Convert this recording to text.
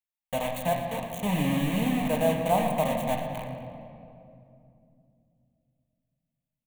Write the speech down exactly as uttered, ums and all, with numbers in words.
Per recepta són un mínim de deu trams per recepta.